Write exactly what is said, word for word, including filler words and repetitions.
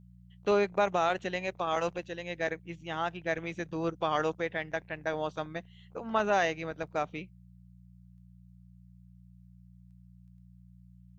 तो एक बार बाहर चलेंगे, पहाड़ों पे चलेंगे, गर्म इस यहाँ की गर्मी से दूर पहाड़ों पे ठंडक ठंडक मौसम में, तो मजा आएगी मतलब काफी।